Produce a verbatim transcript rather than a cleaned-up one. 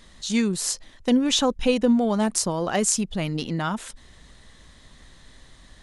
Deuce. Then we shall pay them more, that's all. I see plainly enough.